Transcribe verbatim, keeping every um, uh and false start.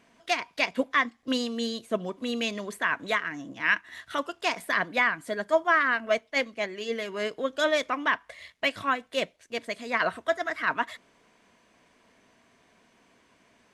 แกะแกะทุกอันมีมีสมมติมีเมนูสามอย่างอย่างเงี้ยเขาก็แกะสามอย่างเสร็จแล้วก็วางไว้เต็มแกลลี่เลยเว้ยอ้วนก็เลยต้องแบบไปคอยเก็บเก็บใส่ขยะแล้วเขาก็จะมาถามว่า